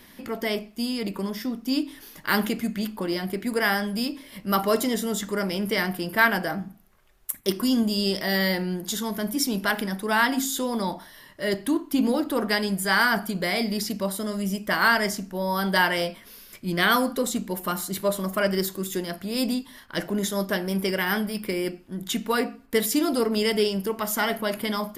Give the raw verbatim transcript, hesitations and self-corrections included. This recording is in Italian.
protetti, riconosciuti, anche più piccoli, anche più grandi, ma poi ce ne sono sicuramente anche in Canada. E quindi ehm, ci sono tantissimi parchi naturali, sono eh, tutti molto organizzati, belli, si possono visitare, si può andare in auto, si, può fa si possono fare delle escursioni a piedi, alcuni sono talmente grandi che ci puoi persino dormire dentro, passare qualche notte